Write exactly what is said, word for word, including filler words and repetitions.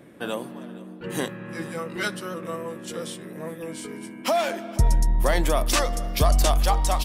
Though. If young Metro don't trust you, I'm gonna shoot you. Hey! Raindrop, drop top, drop top.